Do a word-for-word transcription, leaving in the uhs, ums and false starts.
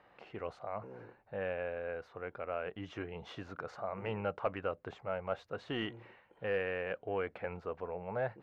ひろさん、うん、えー、それから伊集院静香さん、みんな旅立ってしまいましたし、うん、えー、大江健三郎もね、